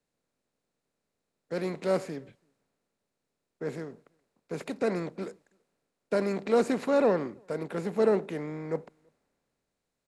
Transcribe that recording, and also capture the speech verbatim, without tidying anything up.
Pero inclusive. Pues, pues que tan, incl tan inclusive fueron, tan inclusive fueron que no